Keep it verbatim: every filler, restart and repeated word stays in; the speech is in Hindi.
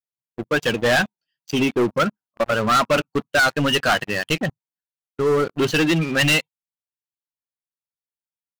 ऊपर चढ़ गया सीढ़ी के ऊपर और वहां पर कुत्ता आके मुझे काट गया। ठीक है, तो दूसरे दिन मैंने